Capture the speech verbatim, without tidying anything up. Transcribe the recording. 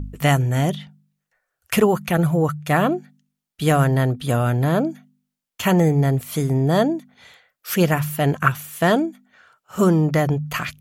vänner, kråkan Håkan, björnen Björnen, kaninen Finen, giraffen Affen, hunden Tack.